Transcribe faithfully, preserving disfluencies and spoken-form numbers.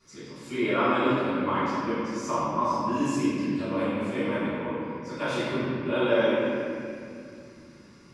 Flera med evenemang som blir tillsammans, som vi i sin tur kan dra in fler människor som kanske är kunder eller